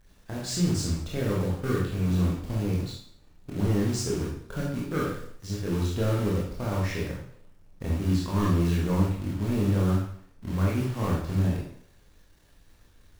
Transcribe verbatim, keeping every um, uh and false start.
I've seen some terrible hurricanes on plains, winds that would cut the earth as if it was done with a plowshare, and these armies are going to be rained on mighty hard tonight.